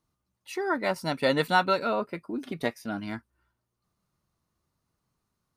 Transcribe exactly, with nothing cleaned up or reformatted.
Sure, I got Snapchat. And if not, be like, oh, okay, cool. We can keep texting on here.